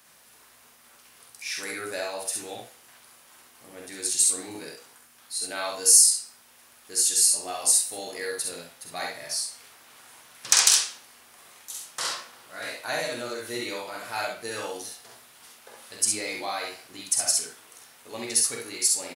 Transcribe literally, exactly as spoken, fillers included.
Schrader valve tool. What I'm going to do is just remove it. So now this this just allows full air to, to bypass. Alright, I have another video on how to build a D I Y leak tester, but let me just quickly explain.